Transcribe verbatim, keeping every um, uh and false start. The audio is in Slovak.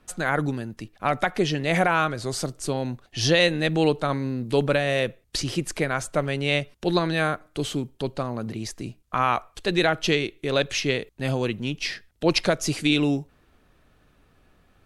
argumenty, ale také, že nehráme so srdcom, že nebolo tam dobré psychické nastavenie, podľa mňa to sú totálne drísty. A vtedy radšej je lepšie nehovoriť nič, počkať si chvíľu.